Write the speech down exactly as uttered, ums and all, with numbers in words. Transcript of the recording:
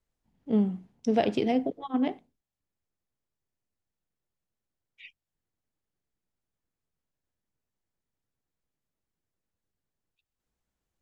Ừ. Vậy chị thấy cũng ngon đấy.